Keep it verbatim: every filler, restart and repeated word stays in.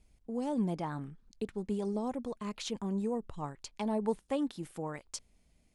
Well, madame, it will be a laudable action on your part, and I will thank you for it.